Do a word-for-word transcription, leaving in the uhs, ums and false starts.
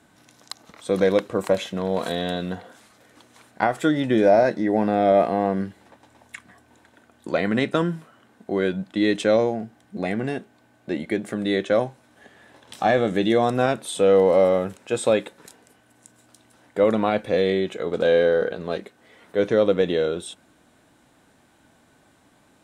so they look professional. And after you do that, you want to um, laminate them with D H L laminate that you get from D H L. I have a video on that, so uh, just like go to my page over there and like go through all the videos.